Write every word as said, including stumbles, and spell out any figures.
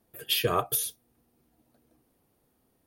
shops.